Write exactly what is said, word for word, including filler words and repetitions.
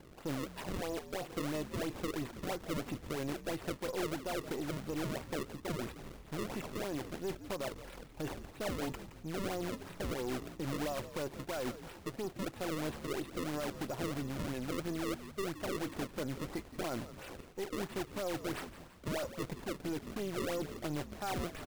from how often their data is calculated for, and they said that all the data is of the last data doubles. This explains that this product has doubled nine sales in the last thirty days. It's also telling us that it's generated one hundred million revenue, being targeted seventy-six times. It also tells us that the particular keywords and the tags